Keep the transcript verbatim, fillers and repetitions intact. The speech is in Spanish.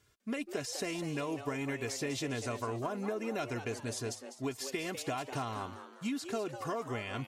Make the same no-brainer decision as over one million other businesses with Stamps dot com. Use code PROGRAM